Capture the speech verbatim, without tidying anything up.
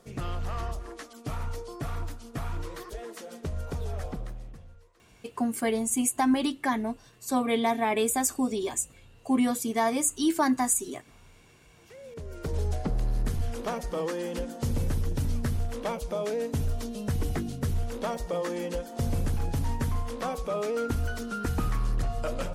Conferencista americano sobre las rarezas judías, curiosidades y fantasía. Papa buena, papa buena, papa buena, papa buena.